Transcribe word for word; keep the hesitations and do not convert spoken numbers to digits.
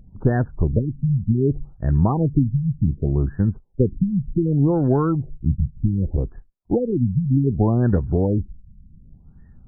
Cast prevention, growth, and monetization solutions that transform your words into Chathooks. Ready to give your brand a voice?